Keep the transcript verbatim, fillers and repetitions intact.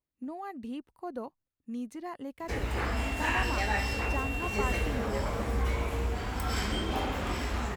ᱱᱚᱣᱟ ᱰᱷᱤᱯ ᱠᱚᱫᱚ ᱱᱤᱡᱮᱨᱟᱜ ᱞᱮᱠᱟᱛᱮ ᱥᱟᱱᱟᱢᱟᱜ ᱪᱟᱸᱜᱟ ᱯᱟᱹᱨᱥᱤ ᱢᱮᱱᱟᱜᱼᱟ ᱾